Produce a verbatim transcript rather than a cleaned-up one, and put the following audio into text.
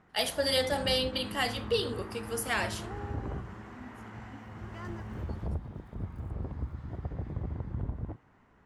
A gente poderia também brincar de bingo. O que, que você acha?